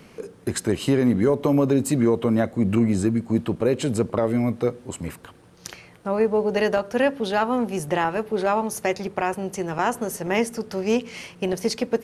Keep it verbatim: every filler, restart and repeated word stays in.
екстрахирани, било то мъдреци, било то някои други зъби, които пречат за правилната усмивка. Много ви благодаря, докторе. Пожелавам ви здраве, пожелавам светли празници на вас, на семейството ви и на всички пациенти.